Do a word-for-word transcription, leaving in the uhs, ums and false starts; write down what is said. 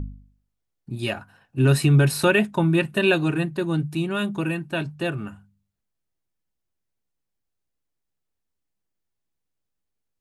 Ya. Los inversores convierten la corriente continua en corriente alterna.